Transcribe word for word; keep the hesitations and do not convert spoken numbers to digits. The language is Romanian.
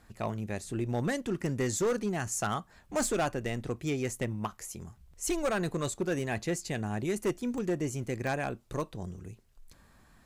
a Universului, momentul când dezordinea sa, măsurată de entropie, este maximă. Singura necunoscută din acest scenariu este timpul de dezintegrare al protonului.